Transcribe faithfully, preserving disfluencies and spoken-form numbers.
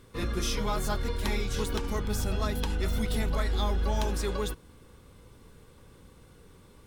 They push you outside the cage. What's the purpose in life if we can't right our wrongs? It was